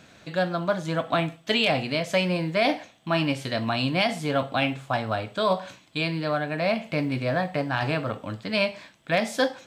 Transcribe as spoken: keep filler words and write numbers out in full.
Figure number zero point three ಆಗಿದೆ. Sign ಏನಿದೆ minus ಇದೆ, ಮೈನಸ್ ಝೀರೋ ಪಾಯಿಂಟ್ ಫೈವ್ ಆಯಿತು. ಏನಿದೆ ಹೊರಗಡೆ ಟೆನ್ ಇದೆಯಲ್ಲ, ಟೆನ್ ಹಾಗೆ ಬರ್ಕೊಳ್ತೀನಿ. ಪ್ಲಸ್